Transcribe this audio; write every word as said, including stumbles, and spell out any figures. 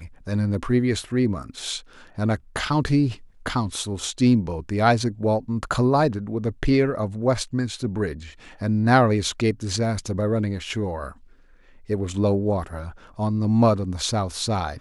than in the previous three months, and a county council steamboat, the Isaac Walton, collided with a pier of Westminster Bridge and narrowly escaped disaster by running ashore. It was low water on the mud on the south side.